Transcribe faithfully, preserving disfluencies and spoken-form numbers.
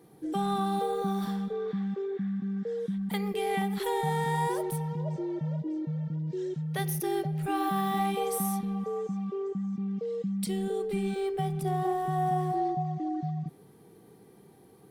Ball and get hurt. That's the price to be better.